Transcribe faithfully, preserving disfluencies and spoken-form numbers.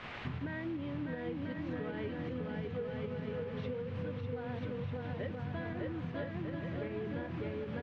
Man United strikes, short supply, expansive, game, game.